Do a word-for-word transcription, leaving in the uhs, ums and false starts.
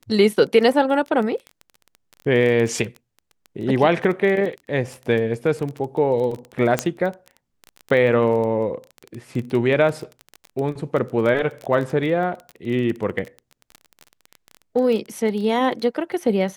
Listo. ¿Tienes alguna para mí? Eh, sí. Ok. Igual creo que este, esta es un poco clásica, pero si tuvieras un superpoder, ¿cuál sería y por qué? Uy, sería, yo creo que sería